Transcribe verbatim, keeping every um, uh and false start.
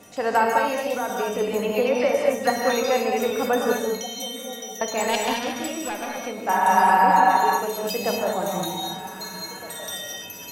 शरदार का ये पूरा अपडेट लेने के लिए प्रेस को लेकर नेगेटिव खबर जरूर कहना है कि ज़्यादा चिंता से कम